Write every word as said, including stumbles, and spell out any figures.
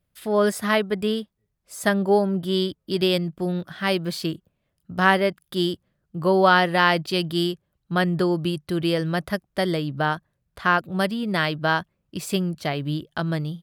Falls ꯍꯥꯏꯕꯗꯤ ꯁꯪꯒꯣꯝꯒꯤ ꯏꯔꯦꯟꯄꯨꯡ ꯍꯥꯏꯕꯁꯤ ꯚꯥꯔꯠꯀꯤ ꯒꯣꯋꯥ ꯔꯥꯖ꯭ꯌꯒꯤ ꯃꯟꯗꯣꯕꯤ ꯇꯨꯔꯦꯜ ꯃꯊꯛꯇ ꯂꯩꯕ ꯊꯥꯛ ꯃꯔꯤ ꯅꯥꯏꯕ ꯏꯁꯤꯡꯆꯥꯏꯕꯤ ꯑꯃꯅꯤ꯫